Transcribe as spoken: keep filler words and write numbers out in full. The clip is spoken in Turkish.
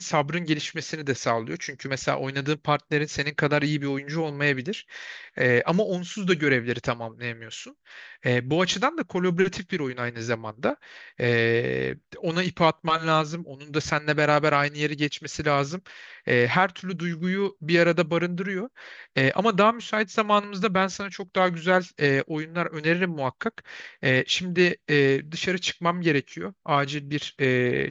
sabrın gelişmesini de sağlıyor. Çünkü mesela oynadığın partnerin senin kadar iyi bir oyuncu olmayabilir. Ee, ama onsuz da görevleri tamamlayamıyorsun. Ee, bu açıdan da kolaboratif bir oyun aynı zamanda. Ee, ona ipi atman lazım. Onun da seninle beraber aynı yeri geçmesi lazım. Ee, her türlü duyguyu bir arada barındırıyor. Ee, ama daha müsait zamanımızda ben sana çok daha güzel e, oyunlar öneririm muhakkak. Ee, şimdi e, dışarı çıkmam gerekiyor. Acil bir e,